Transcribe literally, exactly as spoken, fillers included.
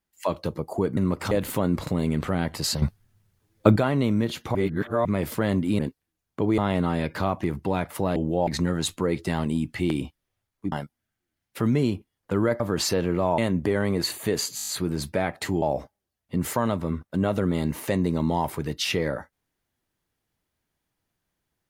fucked up equipment. I had fun playing and practicing. A guy named Mitch Parker, my friend Ian, but we I and I a copy of Black Flag Walk's Nervous Breakdown E P. For me, the recover said it all, and baring his fists with his back to a wall. In front of him, another man fending him off with a chair.